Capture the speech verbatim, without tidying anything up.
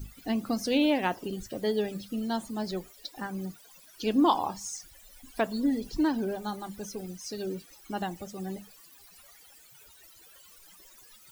en konstruerad ilska. Det är ju en kvinna som har gjort en grimas för att likna hur en annan person ser ut när den personen